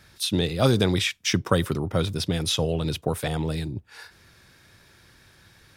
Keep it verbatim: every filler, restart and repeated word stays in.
It's me. Other than we sh- should pray for the repose of this man's soul and his poor family. And